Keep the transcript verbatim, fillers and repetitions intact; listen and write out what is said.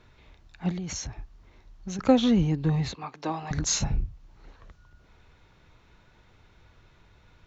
алиса закажи еду из макдональдса